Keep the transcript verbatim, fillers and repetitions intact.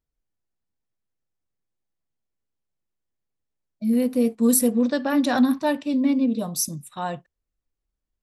Evet evet Buse, burada bence anahtar kelime ne biliyor musun? Fark.